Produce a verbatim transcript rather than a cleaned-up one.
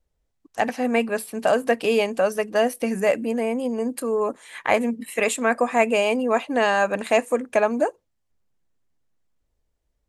انا فاهماك، بس انت قصدك ايه؟ يعني انت قصدك ده استهزاء بينا، يعني ان انتوا عادي ما بيفرقش معاكوا حاجة يعني واحنا بنخاف والكلام ده؟